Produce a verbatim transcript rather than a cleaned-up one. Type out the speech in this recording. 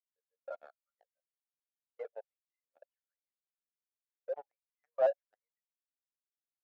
Uh, give me too much for you. Don't be too much for you.